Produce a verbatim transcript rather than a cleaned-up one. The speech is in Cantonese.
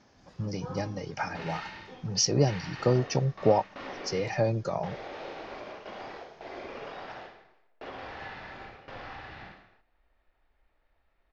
近年印尼排華，唔少人移居中國或者香港